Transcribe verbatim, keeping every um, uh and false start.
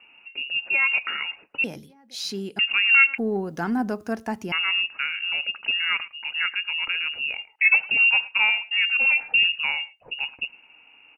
și cu doamna doctor Tatiana.